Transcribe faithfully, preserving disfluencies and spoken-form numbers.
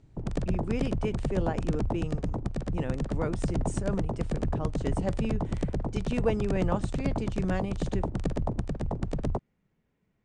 you really did feel like you were being, you know, engrossed in so many different cultures. Have you, did you, when you were in Austria, did you manage to